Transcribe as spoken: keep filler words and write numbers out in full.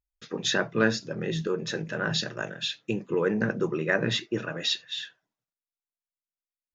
Responsables de més d'un centenar de sardanes, incloent-ne d'obligades i revesses.